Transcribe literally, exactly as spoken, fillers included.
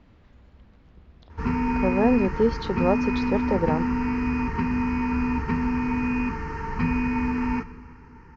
квн две тысячи двадцать четвертый гран